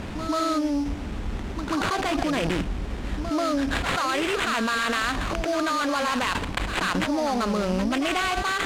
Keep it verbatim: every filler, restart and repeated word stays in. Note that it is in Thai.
มึงมึงเข้าใจกูหน่อยดิมึงตอนที่ที่ผ่านมานะกูนอนวันละแบบสามชั่วโมงอะมึงมันไม่ได้ปะ